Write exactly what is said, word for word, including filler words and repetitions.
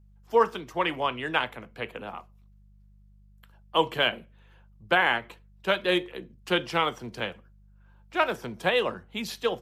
Fourth and twenty-one, you're not going to pick it up. Okay, back to, to Jonathan Taylor. Jonathan Taylor, he's still